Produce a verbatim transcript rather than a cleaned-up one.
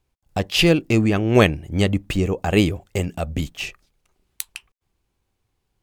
Achiel ewi ang'wen nyadi piero ariyo en abich.